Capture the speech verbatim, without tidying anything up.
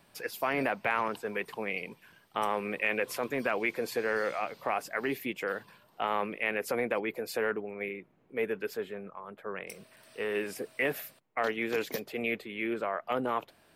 It's finding that balance in between. Um, and it's something that we consider uh, across every feature. Um, and it's something that we considered when we made the decision on Terrain, is if our users continue to use our unoptimized